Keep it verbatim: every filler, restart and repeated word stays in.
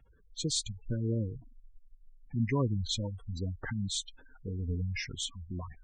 just farewell. Enjoy themselves as they passed over the ashes of life.